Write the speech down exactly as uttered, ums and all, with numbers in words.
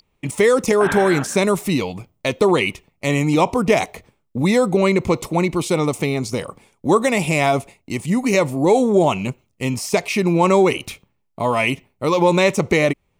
in fair territory in center field at the rate, and in the upper deck, we are going to put twenty percent of the fans there. We're going to have, if you have row one in section one oh eight, all right, or, well, that's a bad,